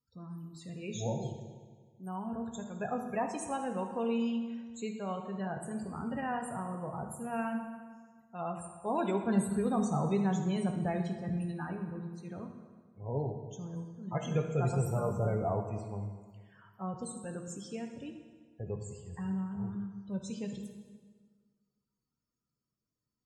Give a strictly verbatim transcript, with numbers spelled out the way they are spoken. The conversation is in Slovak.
aktuálne musia riešiť. Wow. No, rok čaká. V Bratislave v okolí, či to teda Centrum Andreas alebo á cé á, v pohode úplne s kľudom sa objednáš dnes a dajú ti termín na jún budúci rok. Oh. Čo je úplne... A či doktori sa zaoberajú autizmom? Uh, to sú pedopsychiatri. Pedopsychiatri. Áno, áno, to je psychiatrické.